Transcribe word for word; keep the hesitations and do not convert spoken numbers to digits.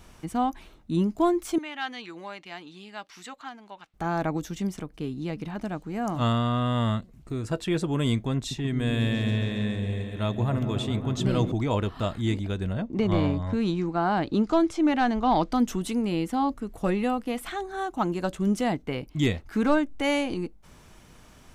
그래서 인권 침해라는 용어에 대한 이해가 부족하는 것 같다라고 조심스럽게 이야기를 하더라고요. 아, 그 사측에서 보는 인권 침해라고 하는 것이 인권 침해라고 네. 보기 어렵다 이 얘기가 되나요? 네네. 아. 그 이유가 인권 침해라는 건 어떤 조직 내에서 그 권력의 상하 관계가 존재할 때, 예. 그럴 때